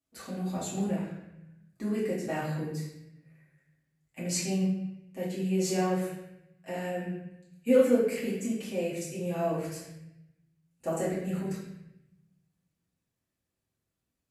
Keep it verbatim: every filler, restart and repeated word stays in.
Goed genoeg als moeder? Doe ik het wel goed? En misschien dat je jezelf um, heel veel kritiek geeft in je hoofd. Dat heb ik niet goed